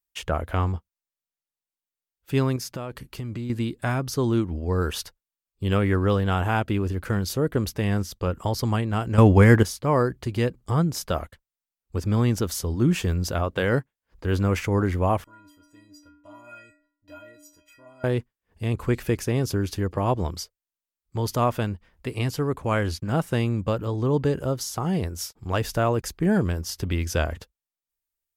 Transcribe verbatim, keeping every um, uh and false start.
dot com. Feeling stuck can be the absolute worst. You know you're really not happy with your current circumstance, but also might not know where to start to get unstuck. With millions of solutions out there, there's no shortage of offerings for things to buy, diets to try, and quick fix answers to your problems. Most often, the answer requires nothing but a little bit of science, lifestyle experiments to be exact.